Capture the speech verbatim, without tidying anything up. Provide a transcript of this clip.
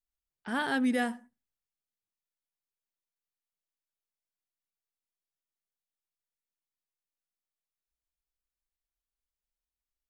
Ah, mira.